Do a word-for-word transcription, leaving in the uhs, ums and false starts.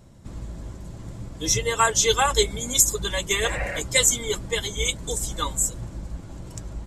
Le général Gérard est ministre de la Guerre et Casimir Périer aux Finances.